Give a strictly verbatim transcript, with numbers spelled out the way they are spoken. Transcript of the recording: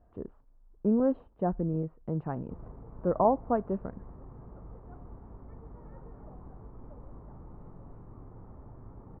English, Japanese, and Chinese. They're all quite different.